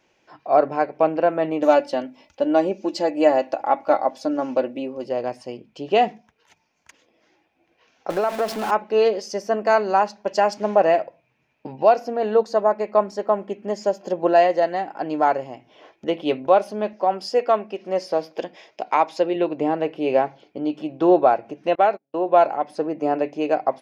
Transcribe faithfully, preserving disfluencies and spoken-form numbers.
और भाग पंद्रह में निर्वाचन तो नहीं पूछा गया है, तो आपका ऑप्शन नंबर बी हो जाएगा सही। ठीक है, अगला प्रश्न आपके सेशन का लास्ट पचास नंबर है। वर्ष में लोकसभा के कम से कम कितने शस्त्र बुलाया जाना अनिवार्य है? देखिए, वर्ष में कम से कम कितने शस्त्र, तो आप सभी लोग ध्यान रखिएगा, यानी कि दो बार। कितने बार? दो बार आप सभी ध्यान रखिएगा।